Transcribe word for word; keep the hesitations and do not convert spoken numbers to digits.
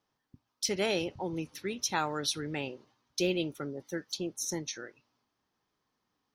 Today only three towers remain, dating from the thirteenth century.